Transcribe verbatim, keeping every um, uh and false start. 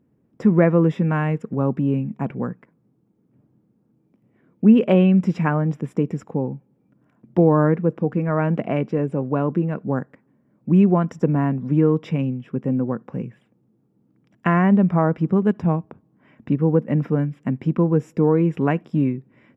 to revolutionize well-being at work. We aim to challenge the status quo. Bored with poking around the edges of well-being at work, we want to demand real change within the workplace and empower people at the top, people with influence, and people with stories like you